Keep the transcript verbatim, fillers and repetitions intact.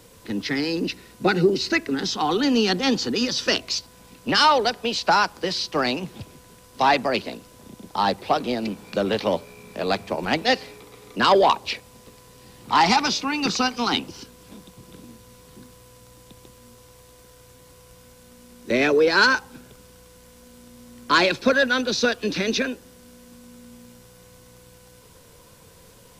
can change, but whose thickness or linear density is fixed. Now let me start this string vibrating. I plug in the little electromagnet. Now watch. I have a string of certain length. There we are. I have put it under certain tension.